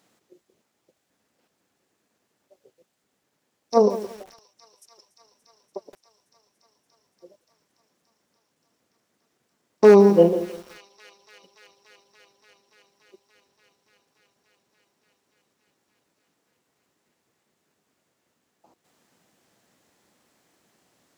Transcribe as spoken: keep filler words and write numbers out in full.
Ừ. Ừ.